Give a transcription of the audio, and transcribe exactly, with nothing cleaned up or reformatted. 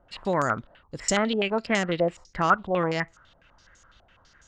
Forum with San Diego candidates Todd Gloria,